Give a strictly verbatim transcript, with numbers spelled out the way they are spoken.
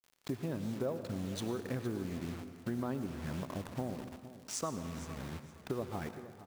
To him, bell tones were ever leading, reminding him of home, summoning him to the height.